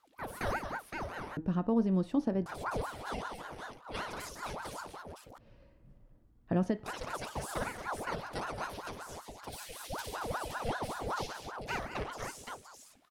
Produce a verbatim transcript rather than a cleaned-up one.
Par rapport aux émotions, ça va être... Alors cette...